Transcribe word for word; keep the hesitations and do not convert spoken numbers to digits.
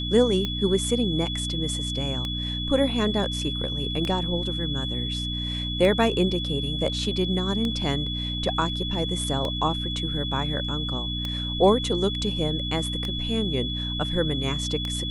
Lily, who was sitting next to Missus Dale, put her hand out secretly and got hold of her mother's, thereby indicating that she did not intend to occupy the cell offered to her by her uncle, or to look to him as the companion of her monastic